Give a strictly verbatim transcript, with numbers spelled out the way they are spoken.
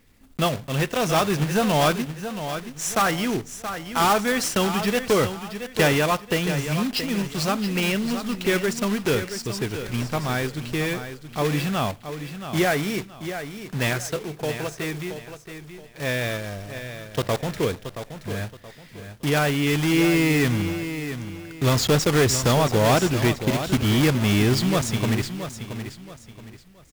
Não, ano retrasado, dois mil e dezenove, saiu a versão do diretor, que aí ela tem vinte minutos a menos do que a versão Redux, ou seja, trinta a mais do que a original. E aí, nessa, o Coppola teve é, total controle. Né? E aí ele lançou essa versão agora, do jeito que ele queria mesmo, assim como ele